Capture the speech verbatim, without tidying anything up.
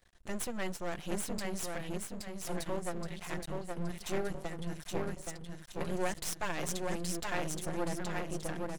Then Sir Lancelot hastened to his friends and told them what had happened, and withdrew with them to the forest. And he left spies to bring him tidings of whatever had he done.